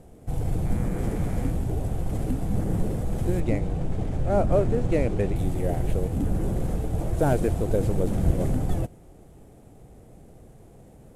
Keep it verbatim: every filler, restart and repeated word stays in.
This is getting... Uh, oh, this is getting a bit easier, actually. It's not as difficult as it was before.